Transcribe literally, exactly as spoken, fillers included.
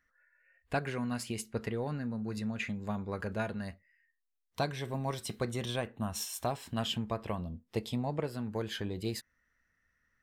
Также у нас есть Patreon, и мы будем очень вам благодарны. Также вы можете поддержать нас, став нашим патроном. Таким образом, больше людей